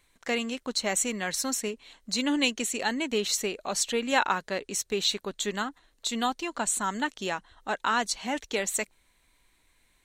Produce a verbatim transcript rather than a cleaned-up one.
करेंगे कुछ ऐसे नर्सों से जिन्होंने किसी अन्य देश से ऑस्ट्रेलिया आकर इस पेशे को चुना, चुनौतियों का सामना किया और आज हेल्थ केयर सेक्टर